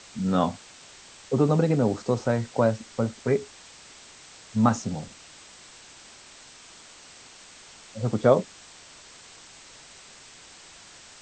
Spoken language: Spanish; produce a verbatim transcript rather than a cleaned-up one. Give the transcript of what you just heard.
No. Otro nombre que me gustó, ¿sabes cuál, cuál fue? Máximo. ¿Has escuchado?